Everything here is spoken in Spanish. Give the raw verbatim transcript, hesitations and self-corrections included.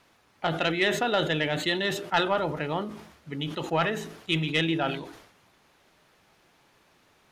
Atraviesa las delegaciones Álvaro Obregón, Benito Juárez y Miguel Hidalgo.